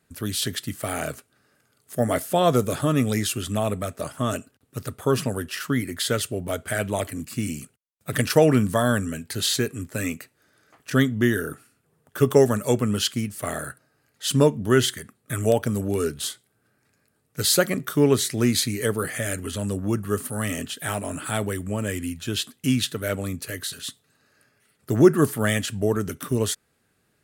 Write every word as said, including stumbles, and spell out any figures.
three sixty-five. For my father, the hunting lease was not about the hunt, but the personal retreat accessible by padlock and key. A controlled environment to sit and think, drink beer, cook over an open mesquite fire, smoke brisket, and walk in the woods. The second coolest lease he ever had was on the Woodruff Ranch out on Highway one eighty just east of Abilene, Texas. The Woodruff Ranch bordered the coolest